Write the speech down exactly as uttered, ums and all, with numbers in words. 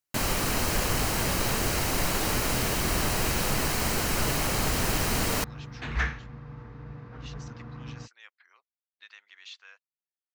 İşte statik projesini yapıyor. Dediğim gibi işte